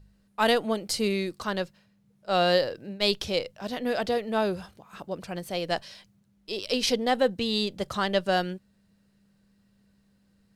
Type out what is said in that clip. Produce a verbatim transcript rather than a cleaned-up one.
I don't want to kind of uh, make it, I don't know, I don't know what I'm trying to say, that it, it should never be the kind of, um,